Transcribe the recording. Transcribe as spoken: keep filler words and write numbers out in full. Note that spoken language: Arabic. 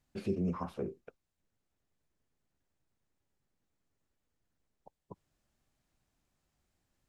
في جنيه حرفيا.